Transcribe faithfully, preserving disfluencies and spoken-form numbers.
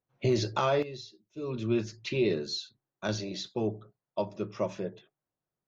His eyes filled with tears as he spoke of the Prophet.